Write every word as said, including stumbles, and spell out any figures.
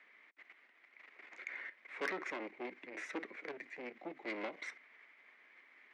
For example, instead of editing Google Maps,